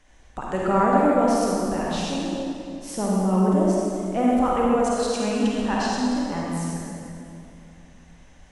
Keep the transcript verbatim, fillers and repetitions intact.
But the gardener was so bashful, so modest, and thought it was a strange question to answer.